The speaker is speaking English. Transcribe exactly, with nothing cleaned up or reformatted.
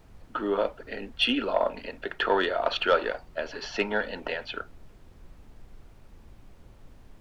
grew up in Geelong in Victoria, Australia as a singer and dancer.